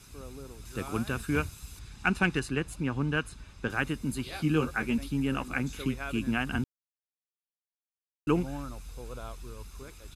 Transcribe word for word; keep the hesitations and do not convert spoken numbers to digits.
Der Grund dafür? Anfang des letzten Jahrhunderts bereiteten sich Chile und Argentinien auf einen Krieg gegeneinander.